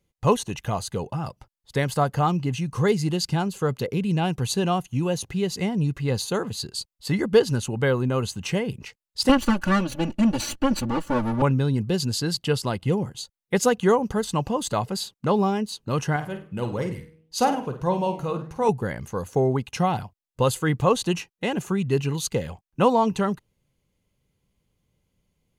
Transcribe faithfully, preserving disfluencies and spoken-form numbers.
Postage costs go up. Stamps dot com gives you crazy discounts for up to eighty-nine percent off U S P S and U P S services, so your business will barely notice the change. Stamps dot com has been indispensable for over one million businesses just like yours. It's like your own personal post office. No lines, no traffic, no waiting. Sign up with promo code PROGRAM for a four-week trial, plus free postage and a free digital scale. No long-term...